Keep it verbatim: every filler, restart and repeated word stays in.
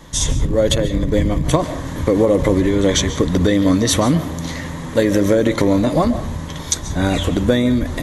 Rotating the beam up top, but what I'd probably do is actually put the beam on this one, leave the vertical on that one, uh, put the beam